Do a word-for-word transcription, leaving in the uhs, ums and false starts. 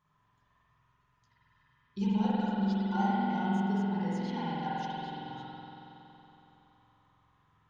Ihr wollt doch nicht allen Ernstes bei der Sicherheit Abstriche machen.